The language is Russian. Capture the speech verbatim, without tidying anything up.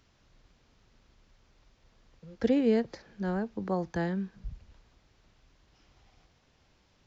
привет давай поболтаем